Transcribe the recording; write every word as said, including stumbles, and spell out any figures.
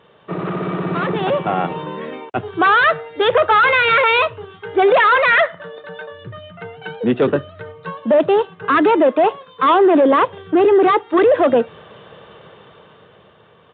माँ देखो कौन आया है, जल्दी आओ ना। नीचे उतर। बेटे आ गए बेटे, आओ मेरे लाल, मेरी मुराद पूरी हो गई।